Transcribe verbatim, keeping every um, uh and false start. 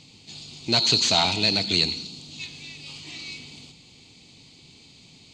นักศึกษาและนักเรียน